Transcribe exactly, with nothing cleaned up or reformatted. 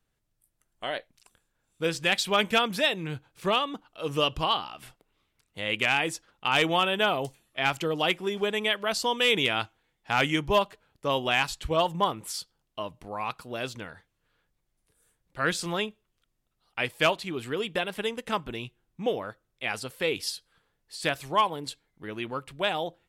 All right. This next one comes in from the P O V. Hey guys, I want to know, after likely winning at WrestleMania, how you book the last twelve months of Brock Lesnar. Personally, I felt he was really benefiting the company more as a face. Seth Rollins really worked well